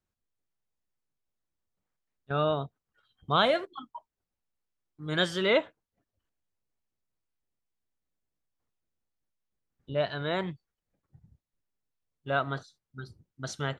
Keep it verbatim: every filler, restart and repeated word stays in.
اه، ما يفضل. منزل ايه؟ لا امان. لا، ما س- ما س- ما سمعت.